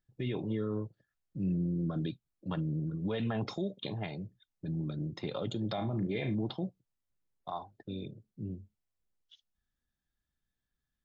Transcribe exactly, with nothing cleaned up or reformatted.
Ví dụ như ừm, mình bị mình mình quên mang thuốc chẳng hạn, mình mình thì ở trung tâm á, mình ghé mình mua thuốc. Ờ thì ừ,